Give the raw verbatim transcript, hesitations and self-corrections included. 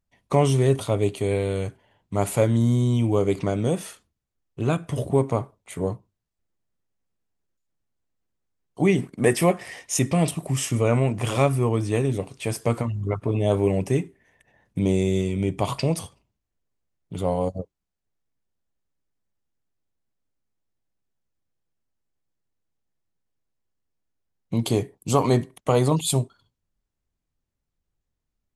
Quand je vais être avec euh, ma famille ou avec ma meuf, là, pourquoi pas, tu vois? Oui, mais tu vois, c'est pas un truc où je suis vraiment grave heureux d'y aller. Genre, tu vois, c'est pas comme un japonais à volonté. Mais, mais par contre, genre, euh, ok. Genre, mais par exemple, si on,